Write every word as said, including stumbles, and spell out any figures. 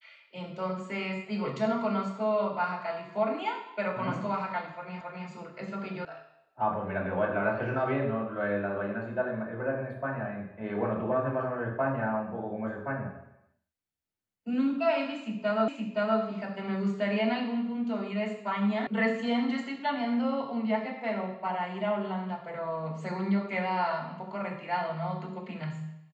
Entonces, digo, yo no conozco Baja California, pero Ujú. conozco Baja California, California Sur, es lo que yo... Ah, pues mira, qué guay. La verdad es que suena bien, ¿no? Lo de las ballenas y tal. En- Es verdad que en España, en- eh, bueno, ¿tú conoces más o menos España, un poco cómo es España? Nunca he visitado, visitado, fíjate, me gustaría en algún punto ir a España. Recién yo estoy planeando un viaje, pero para ir a Holanda, pero según yo queda un poco retirado, ¿no? ¿Tú qué opinas?